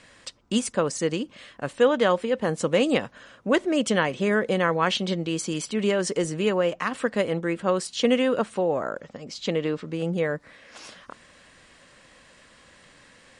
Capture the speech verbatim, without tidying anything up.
East Coast city of Philadelphia, Pennsylvania. With me tonight here in our Washington, D C studios is V O A Africa in Brief host Chinedu Afor. Thanks, Chinedu, for being here.